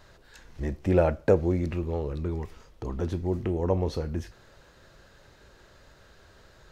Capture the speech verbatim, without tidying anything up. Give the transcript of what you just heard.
நெத்தியில் அட்டை போய்கிட்டு இருக்கோம், கண்டுக்க தொடச்சி போட்டு உடம்பு அடிச்சு